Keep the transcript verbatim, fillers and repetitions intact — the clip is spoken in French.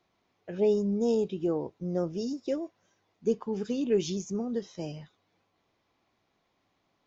Reinerio Novillo découvrit le gisement de fer.